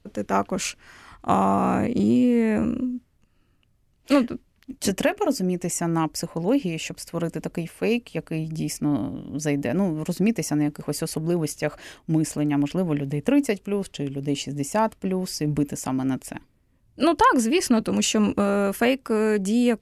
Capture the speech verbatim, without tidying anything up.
також. А, і, ну, Чи треба розумітися на психології, щоб створити такий фейк, який дійсно зайде? Ну, розумітися на якихось особливостях мислення, можливо, людей тридцять плюс чи людей шістдесят плюс, і бити саме на це? Ну так, звісно, тому що фейк діє